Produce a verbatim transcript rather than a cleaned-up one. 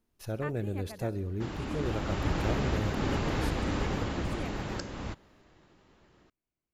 Se realizaron en el Estadio Olímpico de la capital neerlandesa.